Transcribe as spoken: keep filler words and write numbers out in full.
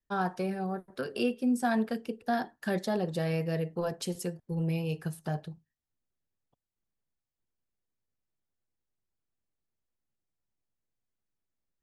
आते हैं। और तो एक इंसान का कितना खर्चा लग जाए अगर वो अच्छे से घूमे एक हफ्ता तो।